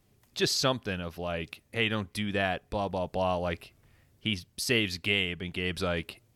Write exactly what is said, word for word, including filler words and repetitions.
just something of like, hey, don't do that, blah, blah, blah. Like, he saves Gabe, and Gabe's like,